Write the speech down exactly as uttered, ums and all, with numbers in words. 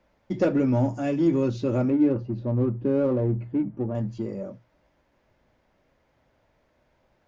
Inévitablement, un livre sera meilleur si son auteur l'a écrit pour un tiers.